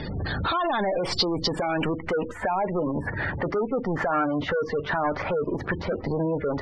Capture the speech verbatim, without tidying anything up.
Highliner S G is designed with deep side wings. The deeper design ensures your child's head is protected in the event